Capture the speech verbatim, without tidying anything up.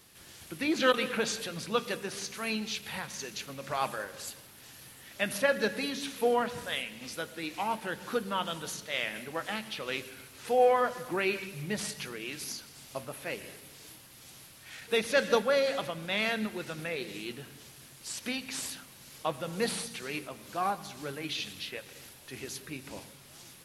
But these early Christians looked at this strange passage from the Proverbs and said that these four things that the author could not understand were actually four great mysteries of the faith. They said the way of a man with a maid speaks of the mystery of God's relationship to his people.